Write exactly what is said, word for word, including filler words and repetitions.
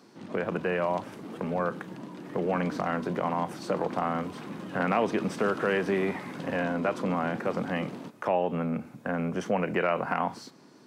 We had the day off from work. The warning sirens had gone off several times, and I was getting stir crazy, and that's when my cousin Hank called and, and just wanted to get out of the house.